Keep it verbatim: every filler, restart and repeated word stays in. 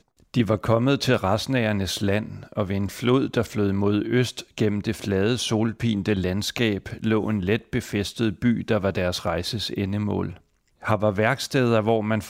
De var kommet til Rasnagernes land, og ved en flod, der flød mod øst gennem det flade, solpinte landskab, lå en let befæstet by, der var deres rejses endemål. Her var værksteder, hvor man